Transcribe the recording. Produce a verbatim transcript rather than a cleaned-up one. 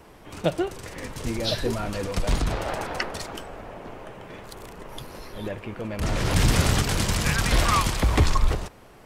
ठीक है, आपसे मारने दूंगा। लड़की को मैं मार